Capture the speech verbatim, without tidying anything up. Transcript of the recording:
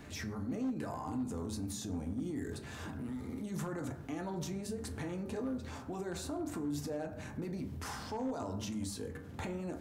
She remained on those ensuing years. You've heard of analgesics, painkillers? Well, there are some foods that may be proalgesic, pain